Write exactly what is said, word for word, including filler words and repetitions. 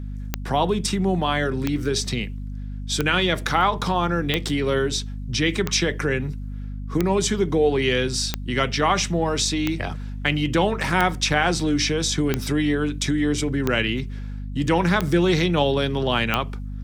Probably Timo Meier leave this team. So now you have Kyle Connor, Nick Ehlers, Jacob Chychrun. Who knows who the goalie is? You got Josh Morrissey. Yeah. And you don't have Chaz Lucius, who in three years, two years will be ready. You don't have Ville Heinola in the lineup.